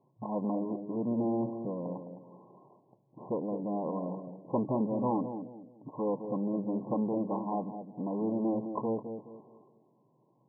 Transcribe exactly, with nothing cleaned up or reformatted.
I have my readiness or shit like that, or sometimes I don't. For some reason, some days I have my readiness quick,